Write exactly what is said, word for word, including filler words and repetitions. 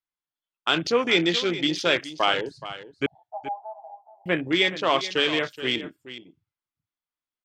Until the initial visa expires, they can re-enter Australia freely.